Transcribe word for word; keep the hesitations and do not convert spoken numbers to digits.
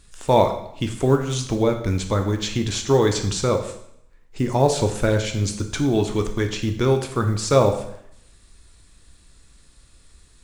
thought, he forges the weapons by which he destroys himself. He also fashions the tools with which he builds for himself.